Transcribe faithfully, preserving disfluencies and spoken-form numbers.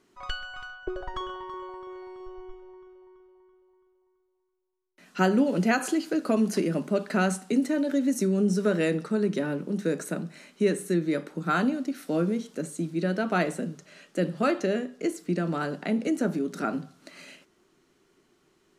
Hallo und herzlich willkommen zu Ihrem Podcast Interne Revision souverän, kollegial und wirksam. Hier ist Silvia Puhani und ich freue mich, dass Sie wieder dabei sind. Denn heute ist wieder mal ein Interview dran.